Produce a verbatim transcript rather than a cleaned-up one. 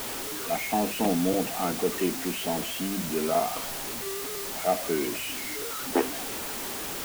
La chanson montre un côté plus sensible de la rappeuse.